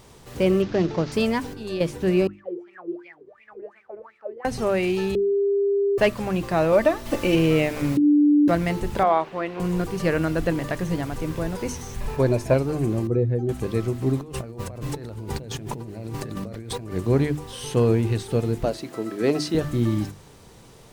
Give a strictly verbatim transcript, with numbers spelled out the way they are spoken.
técnico en cocina y estudio. Soy comunicadora, eh, actualmente trabajo en un noticiero en Ondas del Meta que se llama Tiempo de Noticias. Buenas tardes, mi nombre es Jaime Pereiro Burgos, hago parte de la Junta de Acción Comunal del barrio San Gregorio, soy gestor de paz y convivencia y